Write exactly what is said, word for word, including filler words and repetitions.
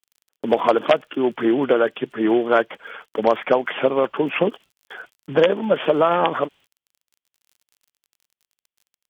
مخالفت کې په یو ډله کې په یو غاک په ماسکو کې سره ټول شو. درېمه مسله